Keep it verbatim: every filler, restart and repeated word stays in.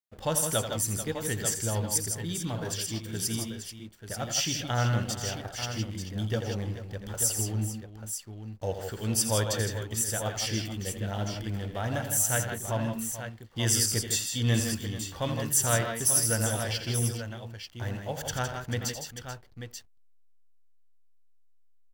Apostel auf diesem Gipfel des Glaubens geblieben, aber es steht für sie der Abschied an und der Abstieg in die Niederungen der Passion. Auch für uns heute ist der Abschied in der gnadenbringenden Weihnachtszeit gekommen. Jesus gibt ihnen für die kommende Zeit bis zu seiner Auferstehung einen Auftrag mit.